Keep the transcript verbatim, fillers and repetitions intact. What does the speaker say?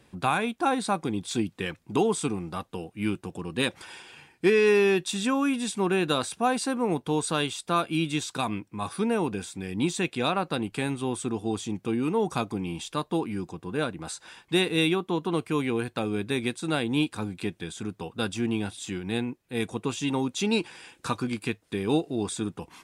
代替策についてどうするんだというところで、えー、地上イージスのレーダースパイセブンを搭載したイージス艦、まあ、船をですねに隻新たに建造する方針というのを確認したということであります。で、えー、与党との協議を経た上で月内に閣議決定すると、だじゅうにがつ中年、えー、今年のうちに閣議決定をすると